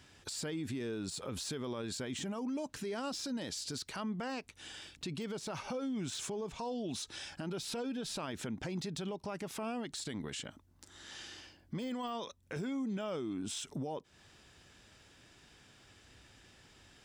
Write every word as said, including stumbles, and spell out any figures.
saviours of civilization. Oh, look, the arsonist has come back to give us a hose full of holes and a soda siphon painted to look like a fire extinguisher. Meanwhile, who knows what